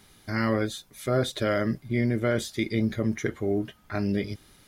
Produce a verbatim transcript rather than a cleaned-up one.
Eisenhower's first term, university income tripled and the